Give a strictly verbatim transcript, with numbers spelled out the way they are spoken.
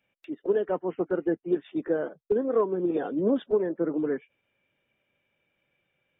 și spune că a fost șofer de tir și că în România nu spune în Târgu Mureș